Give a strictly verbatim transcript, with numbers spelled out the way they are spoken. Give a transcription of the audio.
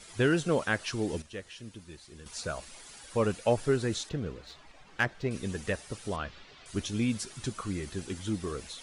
There is no actual objection to this in itself, for it offers a stimulus, acting in the depth of life, which leads to creative exuberance.